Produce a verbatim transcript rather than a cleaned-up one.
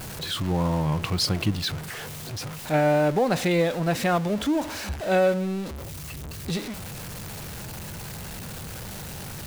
C'est souvent entre cinq et dix, ouais. C'est ça. Euh, bon, on a fait, on a fait un bon tour. Euh, j'ai...